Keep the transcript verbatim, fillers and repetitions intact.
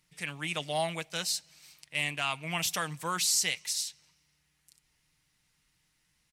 You can read along with us. And uh, we want to start in verse six.